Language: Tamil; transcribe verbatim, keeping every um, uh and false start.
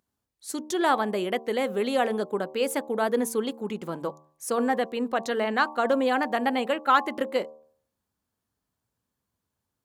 சுற்றுலா வந்த இடத்துல வெளியாளுங்க கூட பேசக்கூடாதுன்னு சொல்லி கூட்டிட்டு வந்தோம். சொன்னத பின்பற்றலன்னா கடுமையான தண்டனைகள் காத்துட்டு இருக்கு.